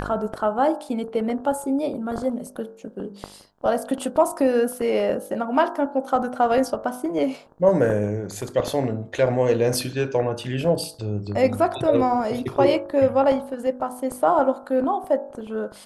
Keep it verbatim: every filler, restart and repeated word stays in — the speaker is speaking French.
contrat de travail qui n'était même pas signé. Imagine, est-ce que tu peux... voilà, est-ce que tu penses que c'est c'est normal qu'un contrat de travail ne soit pas signé? Non, mais cette personne, clairement, elle a insulté ton intelligence de, de, de- Exactement. Et il croyait que voilà, il faisait passer ça, alors que non, en fait, je